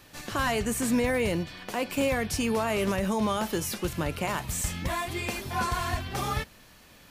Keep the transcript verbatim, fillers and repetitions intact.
Hi, this is Marion. I K R T Y in my home office with my cats.